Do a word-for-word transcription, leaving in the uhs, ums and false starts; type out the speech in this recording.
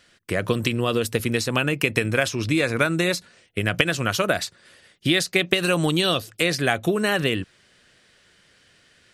que ha continuado este fin de semana y que tendrá sus días grandes en apenas unas horas. Y es que Pedro Muñoz es la cuna del